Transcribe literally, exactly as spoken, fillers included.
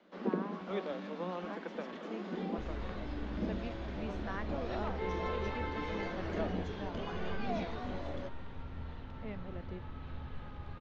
여기다 저도 하나 찍었다. 맞다. So we we snakkede om ikke på sådan et hotel, der var øhm, eller det